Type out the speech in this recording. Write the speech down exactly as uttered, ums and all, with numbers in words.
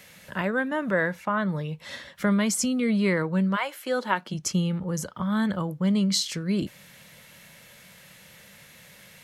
I remember fondly from my senior year when my field hockey team was on a winning streak.